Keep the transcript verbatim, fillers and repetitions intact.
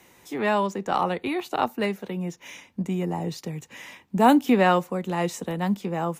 Dankjewel als dit de allereerste aflevering is die je luistert. Dankjewel voor het luisteren. Dankjewel